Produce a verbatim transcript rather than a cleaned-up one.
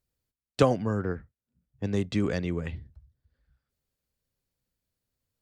don't murder, and they do anyway.